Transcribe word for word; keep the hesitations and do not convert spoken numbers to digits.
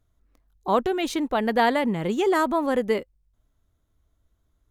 Automation பண்ணதால நிறைய லாபம் வருது.